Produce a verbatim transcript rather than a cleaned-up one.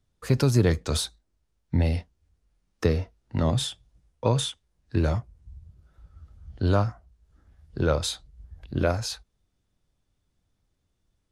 Objetos directos. Me, te, nos, os, lo, la, los, las.